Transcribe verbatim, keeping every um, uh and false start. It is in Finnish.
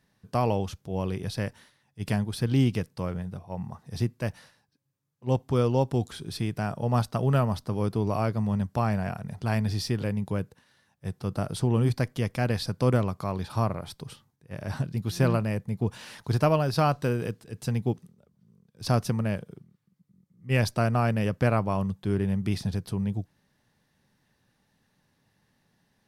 talouspuoli ja se ikään kuin se liiketoimintahomma. Ja sitten loppujen lopuksi siitä omasta unelmasta voi tulla aikamoinen painajainen. Lähinnä siis silleen, niin kuin, että, että tota, sulla on yhtäkkiä kädessä todella kallis harrastus. Ja, niin kuin sellainen, että niin kuin, kun se tavallaan sä ajattelet, että, että sä, niin kuin, sä oot semmoinen mies tai nainen ja perävaunutyylinen bisnes, että sun niin kuin